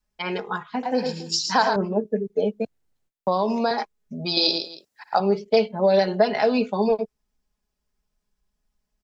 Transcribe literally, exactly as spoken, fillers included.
يعني حاسة إن الشعب المصري تافه، فهم بي أو مش تافه، هو غلبان قوي، فهم